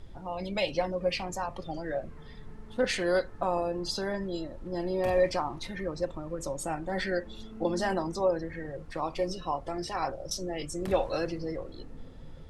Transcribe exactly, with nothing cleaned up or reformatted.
然后你每一站都会上下不同的人。确实，呃，随着你年龄越来越长，确实有些朋友会走散，但是我们现在能做的就是主要珍惜好当下的，现在已经有了的这些友谊。